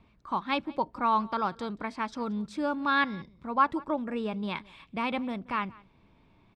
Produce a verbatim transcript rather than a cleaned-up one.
ขอให้ผู้ปกครองตลอดจนประชาชนเชื่อมั่นเพราะว่าทุกโรงเรียนเนี่ยได้ดำเนินการ